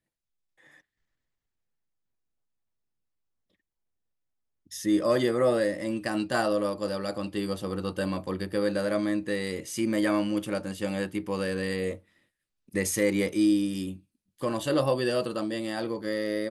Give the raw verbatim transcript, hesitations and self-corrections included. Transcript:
Sí, oye, bro, eh, encantado, loco, de hablar contigo sobre estos temas, porque es que verdaderamente sí me llama mucho la atención este tipo de, de, de serie y conocer los hobbies de otros también es algo que